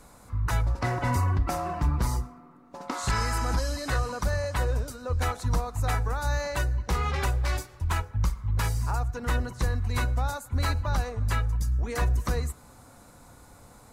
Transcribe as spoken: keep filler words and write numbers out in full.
Afternoon has gently passed me by. We have to face